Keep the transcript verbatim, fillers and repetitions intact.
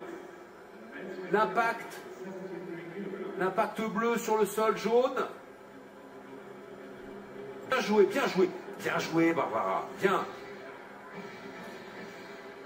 L'impact, l'impact bleu sur le sol jaune. Bien joué, bien joué, bien joué Barbara, bien.